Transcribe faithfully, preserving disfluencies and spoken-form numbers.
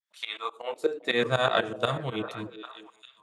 Kindle com certeza ajuda muito.